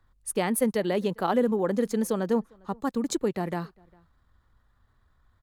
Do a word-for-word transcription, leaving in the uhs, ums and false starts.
Scan சென்டர்ல என் காலெலும்பு உடைஞ்சிருச்சுன்னு சொன்னதும் அப்பா துடிச்சு போயிட்டாருடா.